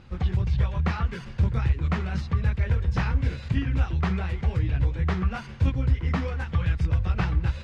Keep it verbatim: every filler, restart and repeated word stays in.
気持ちがわかる都会の暮らし田舎よりジャングルいるなお暗いオイラのねぐらそこにいるようなおやつはバナナ